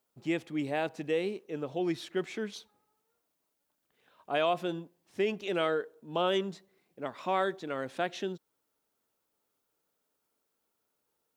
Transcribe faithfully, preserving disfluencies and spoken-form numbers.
gift we have today in the Holy Scriptures. I often think in our mind, in our heart, in our affections,